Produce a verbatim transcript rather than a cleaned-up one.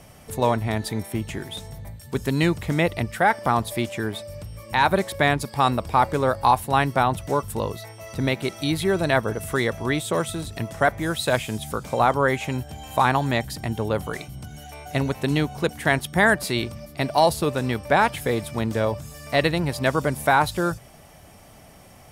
flow enhancing features. With the new commit and track bounce features, Avid expands upon the popular offline bounce workflows to make it easier than ever to free up resources and prep your sessions for collaboration, final mix, and delivery. And with the new clip transparency and also the new batch fades window, editing has never been faster